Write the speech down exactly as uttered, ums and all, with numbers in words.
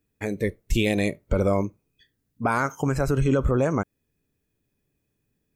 la gente tiene, perdón, van a comenzar a surgir los problemas.